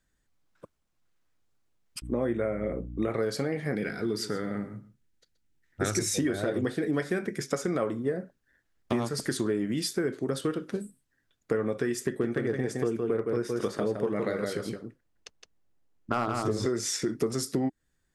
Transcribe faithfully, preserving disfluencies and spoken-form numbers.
No, y la, la radiación en general, o sea, es Nada que super sí, o sea, grave. imagina- imagínate que estás en la orilla, Ajá. piensas que sobreviviste de pura suerte, pero no te diste cuenta que ya Cuenta que ya tienes todo tienes el todo el cuerpo cuerpo destrozado por destrozado la por la radiación. radiación. Nada, sí. Entonces, entonces tú